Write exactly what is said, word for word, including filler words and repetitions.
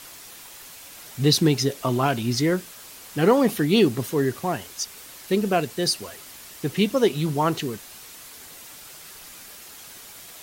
This makes it a lot easier, not only for you, but for your clients. Think about it this way. The people that you want to